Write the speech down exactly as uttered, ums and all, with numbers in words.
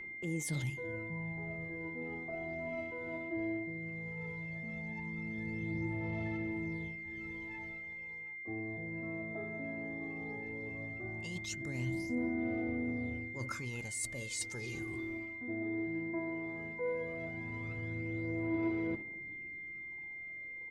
easily. Each breath will create a space for you.